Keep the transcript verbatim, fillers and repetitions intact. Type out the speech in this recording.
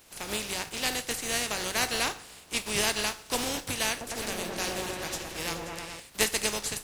familia y la necesidad de valorarla y cuidarla como un pilar fundamental de nuestra sociedad. Desde que Vox